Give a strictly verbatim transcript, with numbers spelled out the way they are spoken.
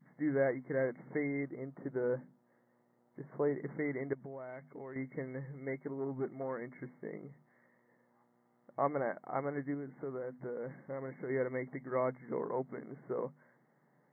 to do that, you could have it fade into the, just fade, fade into black, or you can make it a little bit more interesting. I'm gonna, I'm gonna do it so that, uh, I'm gonna show you how to make the garage door open, so